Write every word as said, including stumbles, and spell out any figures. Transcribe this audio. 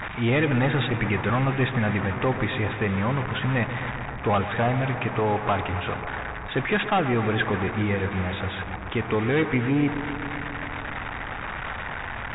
Οι έρευνές σας επικεντρώνονται στην αντιμετώπιση ασθενειών όπως είναι το Alzheimer και το Parkinson. Σε ποιο στάδιο βρίσκονται οι έρευνές σας? Και το λέω επειδή